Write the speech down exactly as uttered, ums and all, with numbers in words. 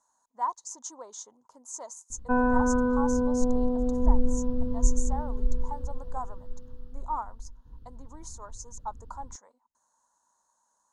That situation consists in the best possible state of defense and necessarily depends on the government, the arms, and the resources of the country.